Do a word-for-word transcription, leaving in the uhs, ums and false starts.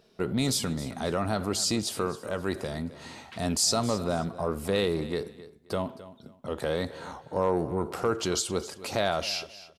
What it means for me, I don't have receipts for everything, and some of them are vague, don't, okay, or were purchased with cash